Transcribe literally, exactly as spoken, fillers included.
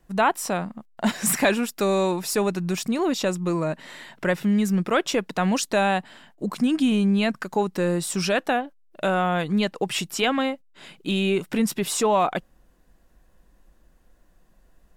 оправдаться, скажу, что все вот это душнилово сейчас было про феминизм и прочее, потому что у книги нет какого-то сюжета, нет общей темы, и, в принципе, все